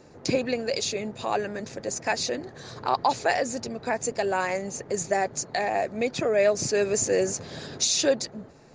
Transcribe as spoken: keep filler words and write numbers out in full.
tabling the issue in Parliament for discussion. Our offer as the Democratic Alliance is that uh, Metro Rail services should